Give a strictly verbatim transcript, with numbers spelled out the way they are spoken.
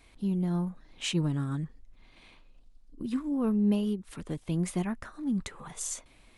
You know, she went on, you were made for the things that are coming to us.